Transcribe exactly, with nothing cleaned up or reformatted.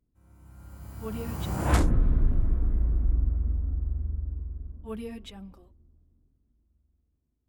Audio Jungle. Audio Jungle.